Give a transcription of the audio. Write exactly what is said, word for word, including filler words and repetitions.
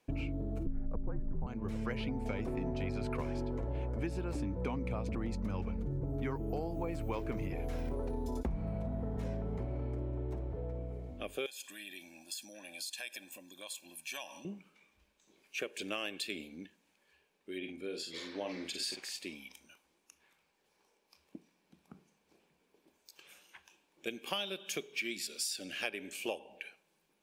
A place to find refreshing faith in Jesus Christ. Visit us in Doncaster, East Melbourne. You're always welcome here. Our first reading this morning is taken from the Gospel of John, chapter nineteen, reading verses one to sixteen. Then Pilate took Jesus and had him flogged.